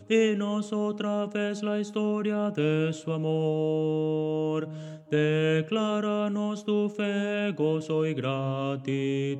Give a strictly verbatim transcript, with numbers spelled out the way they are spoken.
y nos otra vez la historia de su amor. Decláranos tu fe, gozo y gratitud.